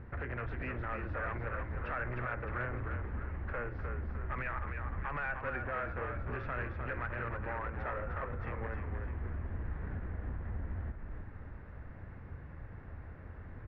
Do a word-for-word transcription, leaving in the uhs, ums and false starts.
picking up speed, and I was just like, I'm gonna try to meet him at the rim, cause I mean, I, I mean, I'm an athletic guy, so I'm just trying to get my hand on the ball and try to help the team win.